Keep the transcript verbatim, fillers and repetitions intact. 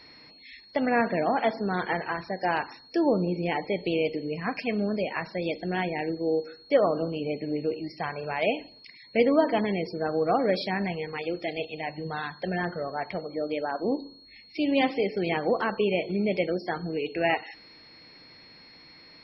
သမ္မတကတော့ Asma al-Assad ကသူ့ကိုနေစရာအသစ်ပေးတဲ့သူတွေဟာခင်မွန်းတဲ့ Assad ရဲ့သမ္မတရာထူးကိုပြုတ်အောင်လုပ်နေတဲ့သူတွေလို့ယူဆနေပါတယ်။ဘယ်သူကကမ်းလှမ်းတယ်ဆိုတာကိုတော့ရုရှားနိုင်ငံမှာရုပ်သံနဲ့အင်တာဗျူးမှာသမ္မတကတော့ကထုတ်မပြောခဲ့ပါဘူး။ဆီးရီးယားစစ်အစိုးရကိုအားပေးတဲ့နည်းနဲ့တဲ့လှုပ်ဆောင်မှုတွေအတွက်